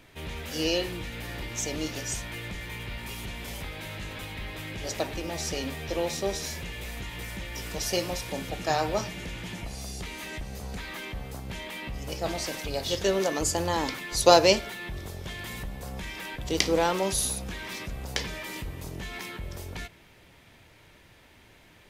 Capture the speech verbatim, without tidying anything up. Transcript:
y en semillas. Las partimos en trozos y cocemos con poca agua y dejamos enfriar. Ya tenemos la manzana suave, trituramos